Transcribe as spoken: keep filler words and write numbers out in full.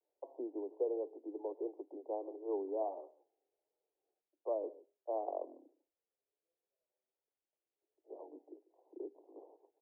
season was setting up to be the most interesting time, and here we are. But, um, you know, it's, it's